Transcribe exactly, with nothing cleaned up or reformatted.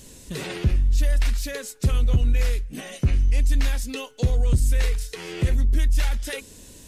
Chest to chest, tongue on neck. International oral sex. Every picture I take